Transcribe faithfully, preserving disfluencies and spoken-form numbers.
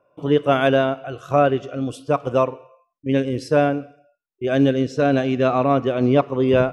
أطلق على الخارج المستقذر من الإنسان، لأن الإنسان إذا أراد أن يقضي